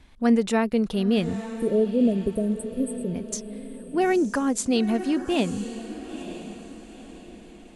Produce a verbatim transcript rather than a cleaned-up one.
When the dragon came in, the old woman began to question it. "Where in God's name have you been?"